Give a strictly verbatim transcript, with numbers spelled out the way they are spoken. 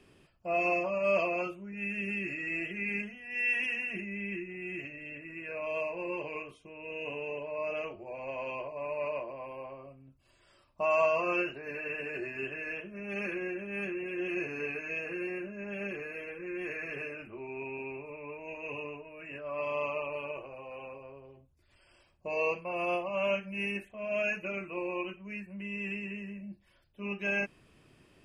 as we also are one. Alleluia. Oh, magnify the Lord with me, together.